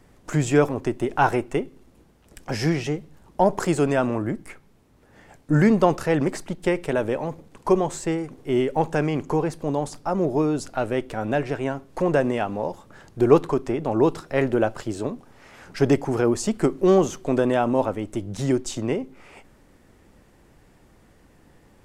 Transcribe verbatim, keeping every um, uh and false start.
Plusieurs ont été arrêtés, jugés, emprisonnés à Montluc. L'une d'entre elles m'expliquait qu'elle avait en- commencé et entamé une correspondance amoureuse avec un Algérien condamné à mort, de l'autre côté, dans l'autre aile de la prison. Je découvrais aussi que onze condamnés à mort avaient été guillotinés